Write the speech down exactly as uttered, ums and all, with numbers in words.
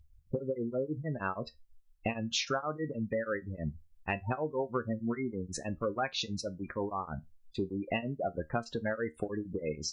So they laid him out, and shrouded and buried him, and held over him readings and prelections of the Koran, to the end of the customary forty days.